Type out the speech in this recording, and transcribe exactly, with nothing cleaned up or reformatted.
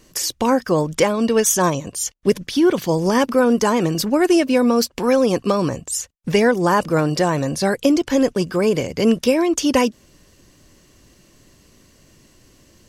Sparkle down to a science with beautiful lab-grown diamonds worthy of your most brilliant moments. Their lab-grown diamonds are independently graded and guaranteed identity.